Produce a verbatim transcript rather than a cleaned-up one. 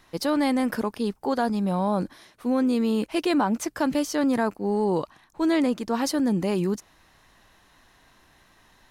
예전에는 그렇게 입고 다니면 부모님이 되게 망측한 패션이라고 혼을 내기도 하셨는데 요즘